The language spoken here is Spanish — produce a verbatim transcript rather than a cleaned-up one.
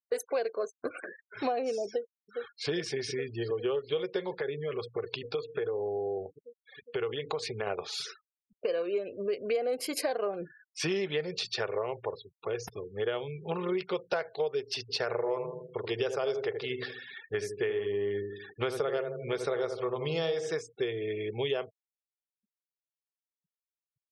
Es puercos, imagínate. Sí, sí, sí, digo, yo, yo le tengo cariño a los puerquitos, pero, pero bien cocinados. Pero bien, bien en chicharrón. Sí, bien en chicharrón, por supuesto. Mira, un, un rico taco de chicharrón, porque ya sabes que aquí, este, nuestra nuestra gastronomía es, este, muy amplia.